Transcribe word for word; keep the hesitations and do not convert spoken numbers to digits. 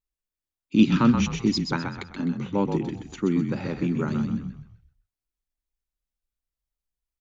He hunched his back and plodded through the heavy rain.